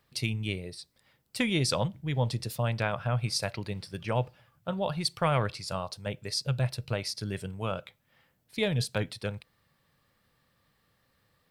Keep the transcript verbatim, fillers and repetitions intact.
eighteen years. Two years on, we wanted to find out how he's settled into the job and what his priorities are to make this a better place to live and work. Fiona spoke to Duncan.